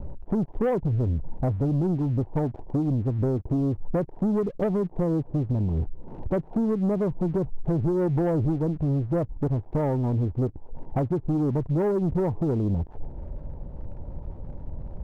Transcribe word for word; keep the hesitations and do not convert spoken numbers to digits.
He swore to him, as they mingled the salt streams of their tears, that she would ever cherish his memory, that she would never forget her hero boy who went to his death with a song on his lips, as if he were but going to a hurling match.